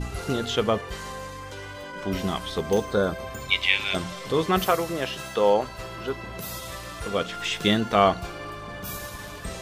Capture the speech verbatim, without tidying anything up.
Nie trzeba późna w sobotę, w niedzielę. To oznacza również to, że w święta